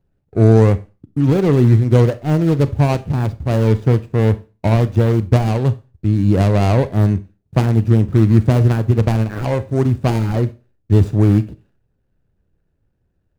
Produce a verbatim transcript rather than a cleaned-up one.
or literally you can go to any of the podcast players, search for R J Bell, B E L L, and find the Dream Preview. Fez and I did about an hour forty-five this week.